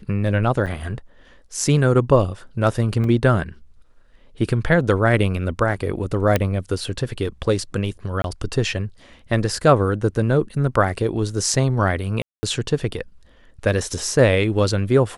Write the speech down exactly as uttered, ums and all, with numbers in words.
In another hand, see note above, nothing can be done. He compared the writing in the bracket with the writing of the certificate placed beneath Morell's petition and discovered that the note in the bracket was the same writing as the certificate, that is to say, was in veal form.